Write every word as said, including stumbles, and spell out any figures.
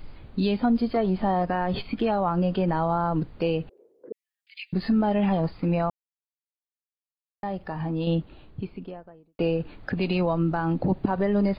이에 선지자 이사야가 히스기야 왕에게 나와 묻되 무슨 말을 하였으며 하니 히스기야가 이르되 그들이 원방 곧 바벨론에서